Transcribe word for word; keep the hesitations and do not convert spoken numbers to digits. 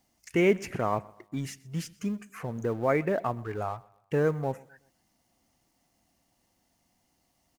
Stagecraft is distinct from the wider umbrella term of